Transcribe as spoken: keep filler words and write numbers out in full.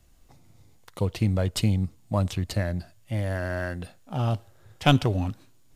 go team by team, one through ten, and uh, ten to one.